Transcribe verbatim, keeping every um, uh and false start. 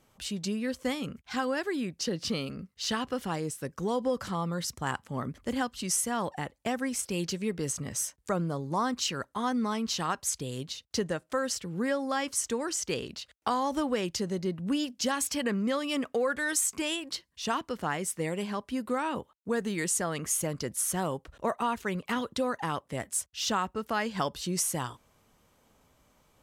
You do your thing, however you cha-ching. Shopify is the global commerce platform that helps you sell at every stage of your business. From the launch your online shop stage to the first real-life store stage, all the way to the did we just hit a million orders stage. Shopify's there to help you grow. Whether you're selling scented soap or offering outdoor outfits, Shopify helps you sell.